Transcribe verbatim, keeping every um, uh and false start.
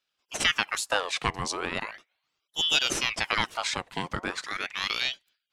Hiszetek azt te is kedvezőjel. Ingyenesen csak a legfrissebb két adást legyen elég.